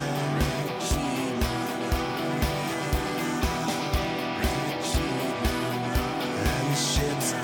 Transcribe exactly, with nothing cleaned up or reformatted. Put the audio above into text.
And the ships